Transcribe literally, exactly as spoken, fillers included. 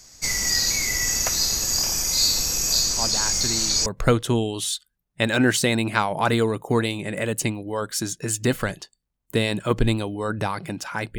Audacity or Pro Tools and understanding how audio recording and editing works is, is different than opening a Word doc and typing.